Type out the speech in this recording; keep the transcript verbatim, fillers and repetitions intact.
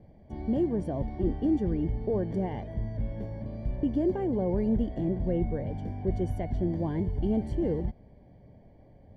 may result in injury or death. Begin by lowering the end weigh bridge, which is section one and two,